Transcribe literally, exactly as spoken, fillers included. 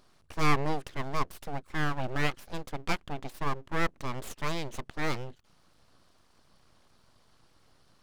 Claire moved her lips to a call remarks introductory before abrupt and strange applause.